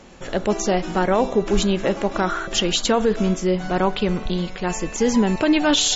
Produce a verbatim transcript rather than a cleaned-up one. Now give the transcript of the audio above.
W epoce baroku, później w epokach przejściowych między barokiem i klasycyzmem, ponieważ